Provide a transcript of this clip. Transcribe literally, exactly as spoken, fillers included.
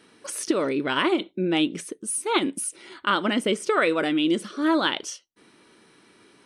Story, right? Makes sense. Uh, when I say story, what I mean is highlight.